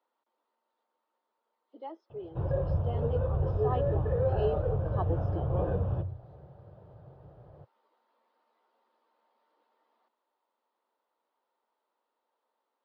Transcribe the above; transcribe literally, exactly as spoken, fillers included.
Pedestrians are standing on a sidewalk paved with cobblestone.